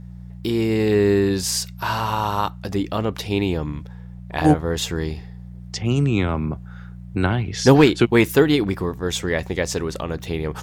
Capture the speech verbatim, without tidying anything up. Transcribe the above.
is uh, the Unobtainium anniversary. Unobtainium. Nice. No, wait, so, wait, thirty-eight week anniversary, I think I said it was Unobtainium.